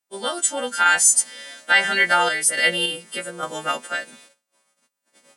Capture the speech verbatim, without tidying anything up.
below total cost by one hundred dollars at any given level of output.